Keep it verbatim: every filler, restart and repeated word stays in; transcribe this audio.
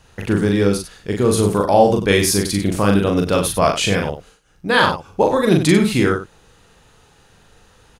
videos. It goes over all the basics. You can find it on the Dubspot channel. Now, what we're going to do here